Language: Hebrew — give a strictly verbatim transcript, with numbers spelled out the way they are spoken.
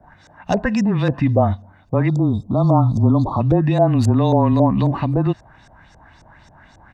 אל תגידי ותיבא, תגידי למה זה לא מכבד יענו, זה לא, לא, לא מכבד אותי.